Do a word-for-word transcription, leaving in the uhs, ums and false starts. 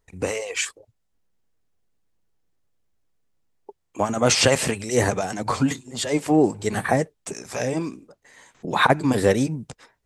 بحبهاش. وانا مش شايف رجليها بقى، انا كل اللي شايفه جناحات، فاهم؟ وحجم غريب.